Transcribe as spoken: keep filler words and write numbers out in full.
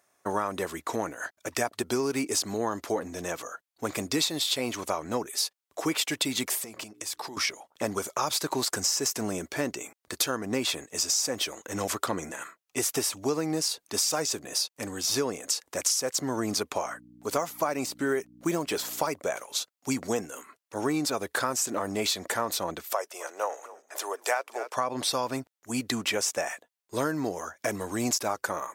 Around every corner, adaptability is more important than ever. When conditions change without notice, quick strategic thinking is crucial. And with obstacles consistently impending, determination is essential in overcoming them. It's this willingness, decisiveness, and resilience that sets Marines apart. With our fighting spirit, we don't just fight battles, we win them. Marines are the constant our nation counts on to fight the unknown. And through adaptable problem solving, we do just that. Learn more at marines dot com.